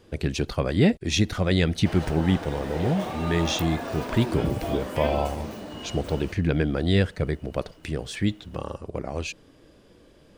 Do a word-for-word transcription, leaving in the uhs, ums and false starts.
laquelle je travaillais. J'ai travaillé un petit peu pour lui pendant un moment, mais j'ai compris qu'on ne pouvait pas... Je m'entendais plus de la même manière qu'avec mon patron. Puis ensuite, ben voilà... Je...